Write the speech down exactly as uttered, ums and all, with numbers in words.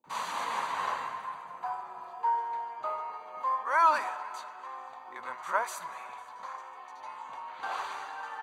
Brilliant! You've impressed me.